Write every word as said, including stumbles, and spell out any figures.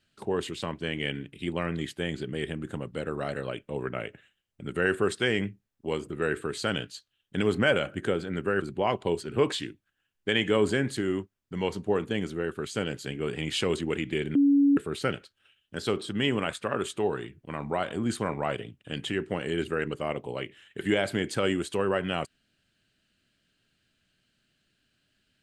course or something, and he learned these things that made him become a better writer like overnight. And the very first thing was the very first sentence. And it was meta because in the very first blog post, it hooks you. Then he goes into the most important thing is the very first sentence, and he goes and he shows you what he did in the first sentence. And so to me, when I start a story, when I'm writing, at least when I'm writing, and to your point, it is very methodical. Like if you ask me to tell you a story right now,